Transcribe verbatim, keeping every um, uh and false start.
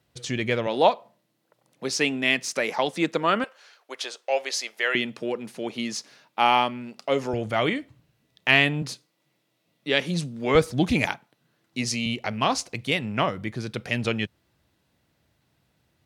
two together a lot. We're seeing Nance stay healthy at the moment, which is obviously very important for his um, overall value. And yeah, he's worth looking at. Is he a must? Again, no, because it depends on your